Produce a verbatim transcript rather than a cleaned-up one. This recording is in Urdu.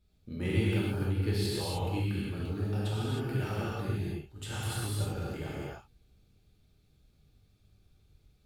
میری کمپنی کے اسٹاک کی قیمتوں میں اچانک گراوٹ نے مجھے افسردہ کر دیا۔